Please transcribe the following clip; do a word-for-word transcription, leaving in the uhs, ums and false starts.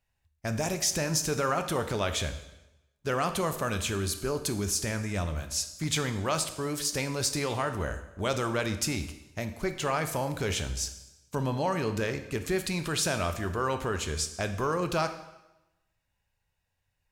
And that extends to their outdoor collection. Their outdoor furniture is built to withstand the elements, featuring rust-proof stainless steel hardware, weather-ready teak, and quick-dry foam cushions. For Memorial Day, get fifteen percent off your Burrow purchase at burrow dot com.